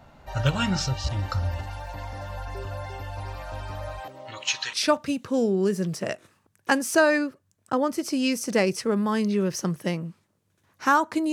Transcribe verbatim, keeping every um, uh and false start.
А давай на совсем канал. Choppy pool, isn't it? And so I wanted to use today to remind you of something. How can you